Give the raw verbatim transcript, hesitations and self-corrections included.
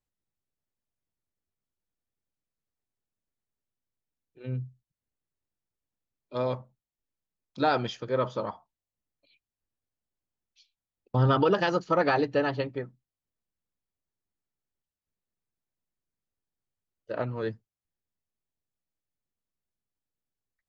مم. اه، لا مش فاكرها بصراحة. ما انا بقول لك عايز اتفرج عليه تاني عشان كده. ده انه ايه؟